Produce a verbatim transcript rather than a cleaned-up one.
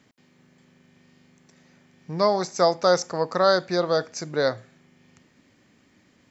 новости алтайского края первое октября